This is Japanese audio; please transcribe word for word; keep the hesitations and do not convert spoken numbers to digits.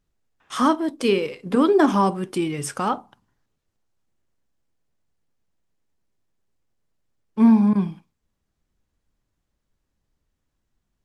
ハーブティー、どんなハーブティーですか？うんうん。